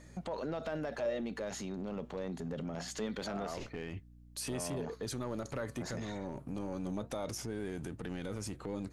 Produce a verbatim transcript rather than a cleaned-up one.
Un poco, no tan de académica, si uno lo puede entender más. Estoy empezando ah, así. Okay. Sí, no. sí, es una buena práctica no, no, no matarse de, de primeras así con